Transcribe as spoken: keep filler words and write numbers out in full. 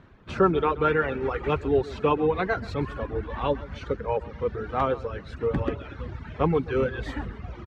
trimmed it up better and like left a little stubble, and I got some stubble, but I just took it off with clippers. I was like, screw it, like I'm gonna do it. Just